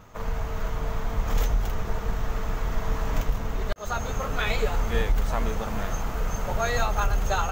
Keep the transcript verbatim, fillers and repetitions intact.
Tidak sambil permai ya. Oke, sambil permai. Pokoknya ya kanan jalan.